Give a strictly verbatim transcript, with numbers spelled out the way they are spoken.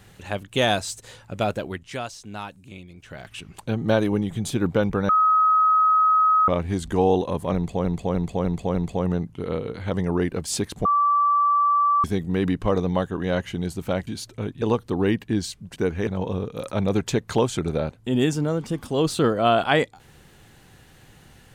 have guessed about that we're just not gaining traction. And Maddie, when you consider Ben Bernanke about his goal of unemployment, employment, employment, employment uh, having a rate of six point, I think maybe part of the market reaction is the fact just uh, yeah, look, the rate is that hey, you know, uh, another tick closer to that. It is another tick closer. Uh, I.